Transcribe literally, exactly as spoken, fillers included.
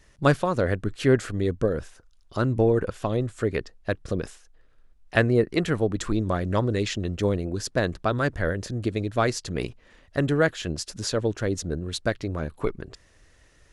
My father had procured for me a berth on board a fine frigate at Plymouth, and the interval between my nomination and joining was spent by my parents in giving advice to me and directions to the several tradesmen respecting my equipment.